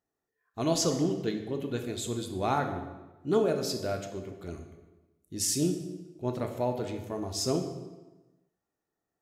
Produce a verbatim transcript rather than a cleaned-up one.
A nossa luta enquanto defensores do agro não é da cidade contra o campo, e sim contra a falta de informação,